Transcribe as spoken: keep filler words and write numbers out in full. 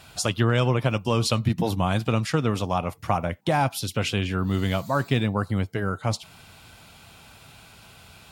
It's like you were able to kind of blow some people's minds, but I'm sure there was a lot of product gaps, especially as you're moving up market and working with bigger customers.